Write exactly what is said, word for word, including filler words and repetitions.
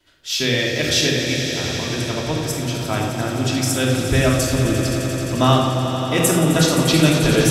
שאיך שנגיד, אנחנו נגיד גם בפודקאסטים שלך, ההתנהגות של ישראל כלפי ארצות הברית, כלומר, עצם העובדה שאתה מקשיב לאינטרס,